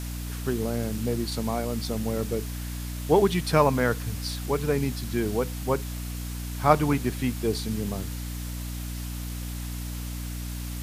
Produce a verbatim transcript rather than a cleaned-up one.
free land, maybe some island somewhere. But what would you tell Americans? What do they need to do? What, what, how do we defeat this in your mind?